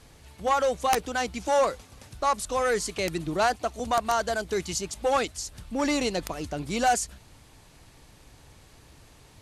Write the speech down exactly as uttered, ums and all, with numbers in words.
one oh five to ninety-four. Top scorer si Kevin Durant na kumamada ng thirty-six points. Muli rin nagpakitang gilas